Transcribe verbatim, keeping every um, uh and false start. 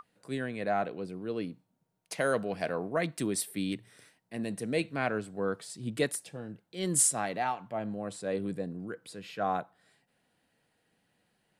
clearing it out. It was a really terrible header right to his feet. And then to make matters worse, he gets turned inside out by Morsay, who then rips a shot.